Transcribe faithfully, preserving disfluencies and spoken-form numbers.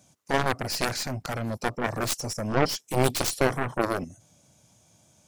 Poden apreciar-se encara notables restes de murs i mitges torres rodones.